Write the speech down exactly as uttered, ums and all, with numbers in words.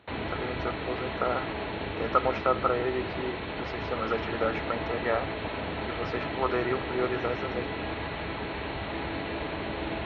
cliente aposentar, tenta mostrar para ele que vocês têm umas atividades para entregar e vocês poderiam priorizar essas atividades.